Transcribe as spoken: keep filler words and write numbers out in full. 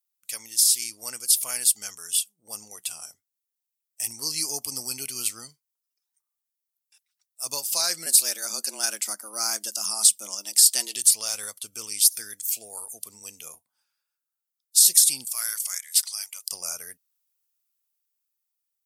coming to see one of its finest members one more time. And will you open the window to his room? About five minutes later, a hook and ladder truck arrived at the hospital and extended its ladder up to Billy's third floor open window. Sixteen firefighters climbed up the ladder.